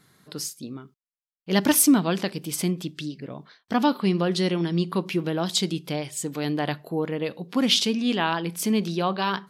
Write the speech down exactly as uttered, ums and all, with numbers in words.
autostima. E la prossima volta che ti senti pigro, prova a coinvolgere un amico più veloce di te se vuoi andare a correre, oppure scegli la lezione di yoga